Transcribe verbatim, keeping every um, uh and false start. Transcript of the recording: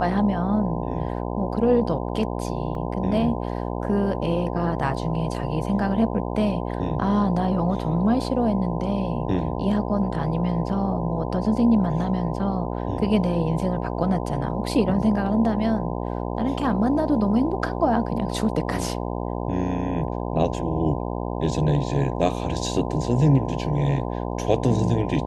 바빠야 하면 뭐 그럴 일도 없겠지. 근데 예. 그 애가 나중에 자기 생각을 해볼 때, 예. 아, 나 영어 정말 싫어했는데 예. 이 학원 다니면서 뭐 어떤 선생님 만나면서 예. 그게 내 인생을 바꿔놨잖아. 혹시 이런 생각을 한다면 나는 걔 안 만나도 너무 행복한 거야. 그냥 죽을 때까지. 음, 나도 예전에 이제 나 가르쳐줬던 선생님들 중에 좋았던 선생님도